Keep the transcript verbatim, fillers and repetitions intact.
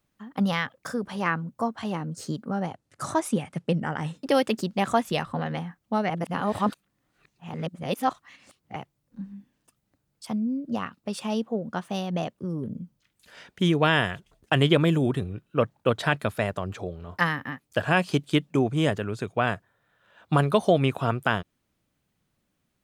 อะ อันเนี้ยคือพยายาม ก็พยายามคิดว่าแบบข้อเสียจะเป็นอะไร พี่โจ้จะคิดในข้อเสียของมันไหม? ว่าแบบ แบบจะเอาความ แบบ อืม ฉันอยากไปใช้ผงกาแฟแบบอื่น พี่ว่า อันนี้ยังไม่รู้ถึงรส รสชาติกาแฟตอนชงเนาะ อา ๆ แต่ถ้าคิด ๆ ดูพี่อาจจะรู้สึกว่า มันก็คงมีความต่าง